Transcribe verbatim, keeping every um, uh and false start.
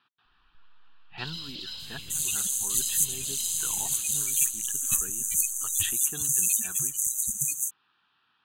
Henry is said to have originated the often repeated phrase "a chicken in every..."